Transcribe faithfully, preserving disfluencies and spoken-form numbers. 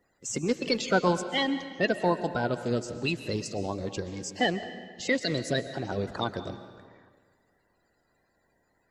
significant struggles and metaphorical battlefields that we've faced along our journeys, and share some insight on how we've conquered them.